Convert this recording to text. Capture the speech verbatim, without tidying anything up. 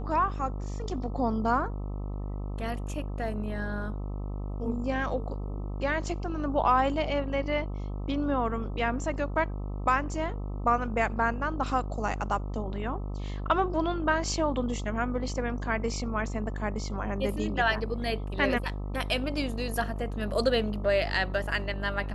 O kadar haklısın ki bu konuda. Gerçekten ya. Yani o gerçekten hani bu aile evleri bilmiyorum. Yani mesela Gökberk bence bana benden daha kolay adapte oluyor. Ama bunun ben şey olduğunu düşünüyorum. Hem böyle işte benim kardeşim var, senin de kardeşin var. Hani dediğin Kesinlikle gibi. bence bunu etkiliyor. Hani, yani Emre de yüzde yüz rahat etmiyor. O da benim gibi böyle annemden varken